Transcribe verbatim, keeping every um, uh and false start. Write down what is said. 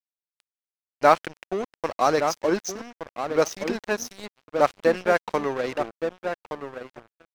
Nach dem Tod von Alex Olsen übersiedelte sie nach Denver, Colorado.